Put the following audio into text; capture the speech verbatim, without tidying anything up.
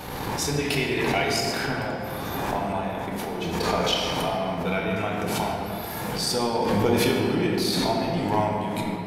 syndicated iced kernel on my before you touch, um, but I didn't like the font. So, but if you're rooted on any ROM, you can